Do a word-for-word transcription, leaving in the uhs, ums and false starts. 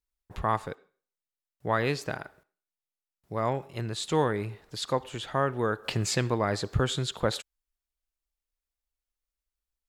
profit. Why is that? Well, in the story, the sculptor's hard work can symbolize a person's quest